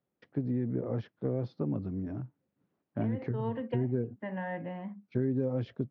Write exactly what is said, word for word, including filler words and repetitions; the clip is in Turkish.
tıpkı diye bir aşka rastlamadım ya. Yani Evet, köy, doğru, köyde gerçekten öyle. köyde aşkı